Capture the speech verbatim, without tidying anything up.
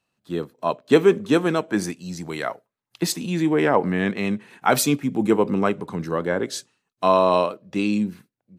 give up. Give it, giving up is the easy way out. It's the easy way out, man. And I've seen people give up in life, become drug addicts. Uh, they've